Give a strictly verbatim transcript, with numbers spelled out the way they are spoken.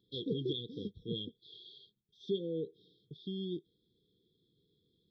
Exactly. Yeah. So he